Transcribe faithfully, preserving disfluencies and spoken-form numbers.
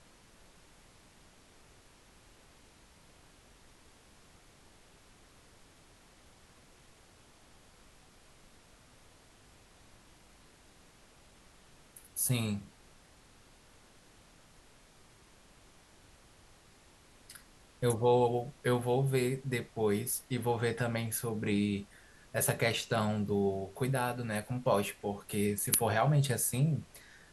Sim. Eu vou, eu vou ver depois e vou ver também sobre essa questão do cuidado, né, com pós, porque se for realmente assim,